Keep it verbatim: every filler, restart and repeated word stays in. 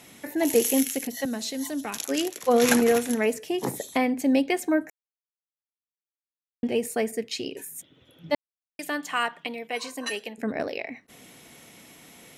From the bacons to cook the mushrooms and broccoli, boil your noodles and rice cakes, and to make this more creamy, a slice of cheese. Then cheese on top and your veggies and bacon from earlier.